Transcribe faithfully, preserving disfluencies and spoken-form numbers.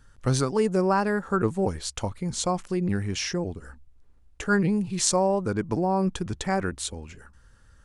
Presently the latter heard a voice talking softly near his shoulder. Turning, he saw that it belonged to the tattered soldier.